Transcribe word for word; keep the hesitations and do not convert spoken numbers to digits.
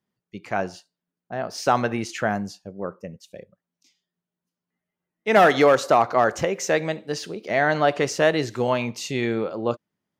because I know some of these trends have worked in its favor. In our Your Stock, Our Take segment this week, Aaron, like I said, is going to look